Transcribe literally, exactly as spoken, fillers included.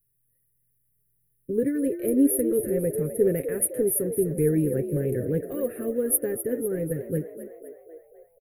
Literally any single time I talk to him and I ask him something very, like, minor, like, "Oh, how was that deadline that" like